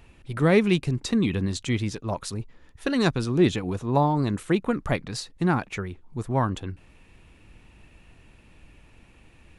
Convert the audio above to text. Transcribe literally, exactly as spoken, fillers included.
He gravely continued in his duties at Loxley, filling up his leisure with long and frequent practice in archery with Warrenton.